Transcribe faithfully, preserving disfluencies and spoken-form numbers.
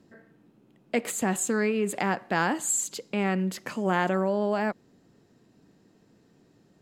accessories at best and collateral at